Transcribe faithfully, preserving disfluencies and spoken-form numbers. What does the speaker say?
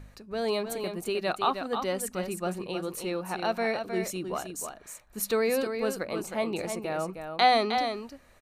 William to get the data off of the disk, but he wasn't able to. However, Lucy was. The story was written ten years ago, and